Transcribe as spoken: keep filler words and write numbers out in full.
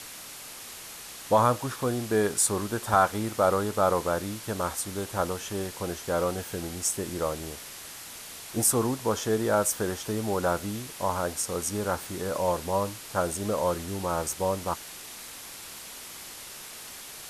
با هم گوش کنیم به سرود تغییر برای برابری که محصول تلاش کنشگران فمینیست ایرانیه. این سرود با شعری از فرشته مولوی، آهنگسازی رفیع آرمان، تنظیم آریو مرزبان و